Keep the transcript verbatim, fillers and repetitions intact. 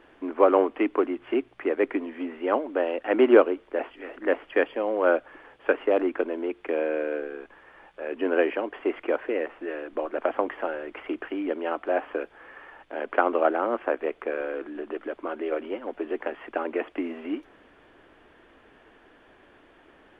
une volonté politique, puis avec une vision, ben améliorer la, la situation euh, sociale et économique euh, euh, d'une région. Puis c'est ce qu'il a fait. Euh, bon, de la façon qu'il s'est pris, il a mis en place euh, un plan de relance avec euh, le développement de l'éolien. On peut dire que c'est en Gaspésie.